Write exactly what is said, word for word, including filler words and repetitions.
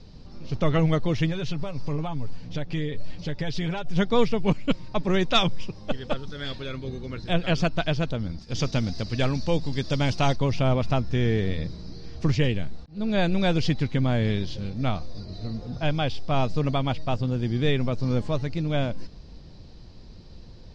Se toca unha cousiña desas, bueno, pois vamos, xa que xa que é así gratis a cousa, pois aproveitamos. E de paso tamén apoiar un pouco o comercio. Exacta, exactamente, exactamente, apoiar un pouco, que tamén está a cousa bastante fluxeira. Non é, non é dos sitios que máis, non, é máis para a zona, vai máis para a zona de Viveiro, para a zona de Foz, aquí non é...